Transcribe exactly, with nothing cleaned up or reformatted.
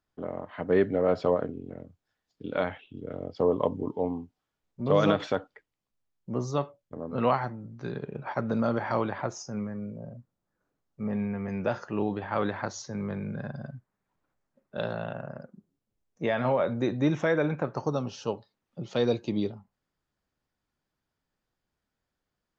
حبايبنا بقى، سواء ال- الأهل، سواء الأب والأم، سواء بالظبط. نفسك. بالظبط. تمام. الواحد لحد ما بيحاول يحسن من من من دخله، بيحاول يحسن من آه يعني هو دي, دي الفايدة اللي انت بتاخدها من الشغل، الفايدة الكبيرة.